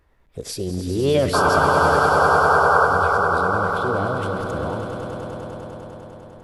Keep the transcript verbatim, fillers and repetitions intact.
It seemed years since I did it. There was only a few hours left at all.